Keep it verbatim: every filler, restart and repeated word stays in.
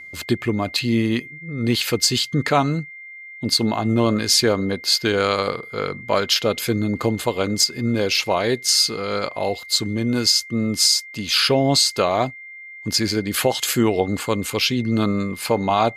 auf Diplomatie nicht verzichten kann. Und zum anderen ist ja mit der äh, bald stattfindenden Konferenz in der Schweiz äh, auch zumindestens die Chance da, und sie ist ja die Fortführung von verschiedenen Formaten,